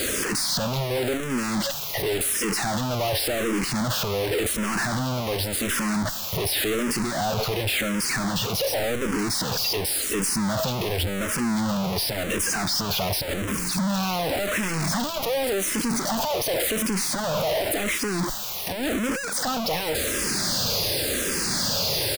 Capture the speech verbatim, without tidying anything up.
It's spending more than we need. It's, it's having a lifestyle that we can't afford. It's not having an emergency fund. It's failing to get adequate insurance coverage. It's all the basics. It's it's nothing. There's nothing new under the sun. It's absolutely fascinating. Wow. Okay. I didn't realize it was fifty. I thought it was like fifty-four, but it's actually maybe it's gone down.